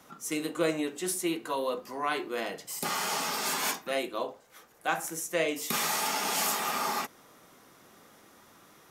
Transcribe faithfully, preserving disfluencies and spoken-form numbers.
See the grain, you'll just see it go a bright red. There you go. That's the stage.